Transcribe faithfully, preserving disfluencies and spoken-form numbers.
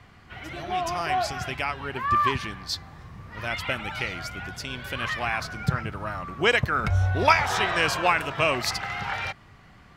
The only time since they got rid of divisions where that's been the case, that the team finished last and turned it around. Whitaker lashing this wide of the post.